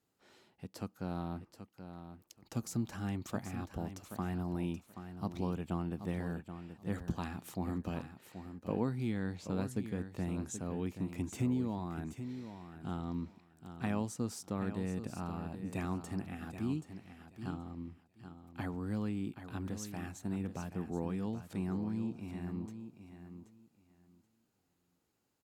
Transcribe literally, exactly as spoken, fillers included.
It took uh, it took uh, took some time for Apple to finally upload it onto their their platform, but but we're here, so that's a good thing. So we can continue on. Um, I also started uh, Downton Abbey. Um, I really, I'm just fascinated by the royal family and